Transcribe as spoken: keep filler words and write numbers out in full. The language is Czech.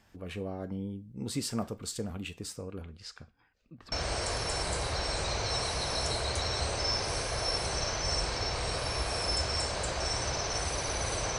uvažování. Musí se na to prostě nahlížet i z tohohle hlediska.